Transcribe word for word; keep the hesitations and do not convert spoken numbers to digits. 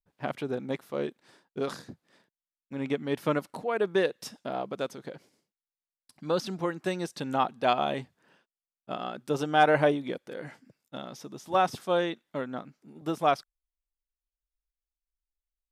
after that Mick fight. Ugh. I'm going to get made fun of quite a bit, uh, but that's okay. Most important thing is to not die. Uh, doesn't matter how you get there. Uh, so this last fight, or not, this last